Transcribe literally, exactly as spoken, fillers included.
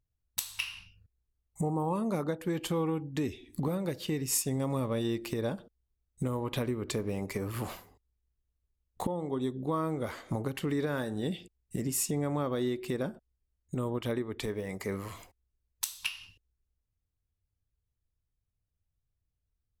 Mu mawanga agatwetoolodde ggwanga ki erisingamu abayeekera n'obutali butebenkevu? Congo ly'eggwanga mu gatuliraanye erisingamu abayeekera n'obutali butebenkevu.